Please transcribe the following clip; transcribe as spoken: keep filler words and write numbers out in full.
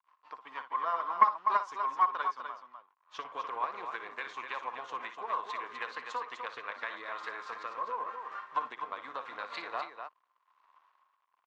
Tu piña colada, lo más clásico, lo más tradicional. Son cuatro años de vender sus ya famosos licuados y bebidas exóticas en la calle Arce de San Salvador, donde con ayuda financiera